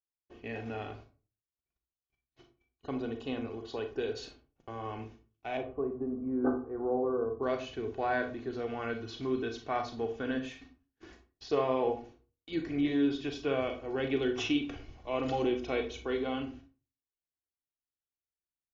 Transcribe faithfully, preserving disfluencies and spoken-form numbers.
and uh, comes in a can that looks like this. Um, I actually didn't use a roller or a brush to apply it because I wanted the smoothest possible finish. So you can use just a, a regular cheap automotive type spray gun.